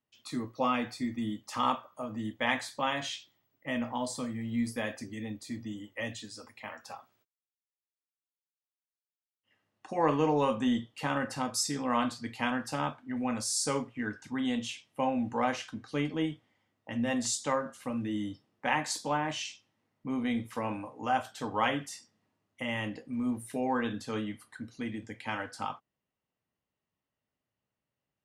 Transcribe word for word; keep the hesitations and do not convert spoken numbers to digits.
to apply to the top of the backsplash, and also you'll use that to get into the edges of the countertop. Pour a little of the countertop sealer onto the countertop. You want to soak your three inch foam brush completely, and then start from the backsplash, moving from left to right, and move forward until you've completed the countertop.